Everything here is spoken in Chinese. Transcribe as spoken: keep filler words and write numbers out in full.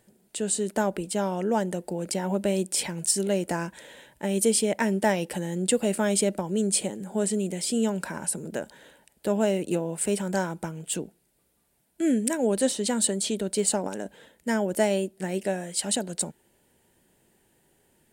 就是到比较乱的国家会被抢之类的啊，哎，这些暗袋可能就可以放一些保命钱，或者是你的信用卡什么的，都会有非常大的帮助。嗯，那我这十项神器都介绍完了，那我再来一个小小的总